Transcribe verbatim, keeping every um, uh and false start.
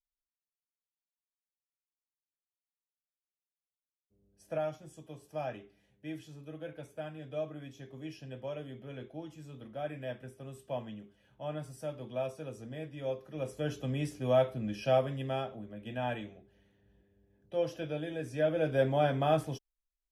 Strašne su to stvari. Bivša zadrugarka Stanija Dobrović, ako više ne boravi u Beloj kući, zadrugari neprestano spominju. Ona se sad oglasila za medije i otkrila sve što misli o aktualnim dešavanjima u Imaginarijumu. To što je Dalila izjavila da je moje maslo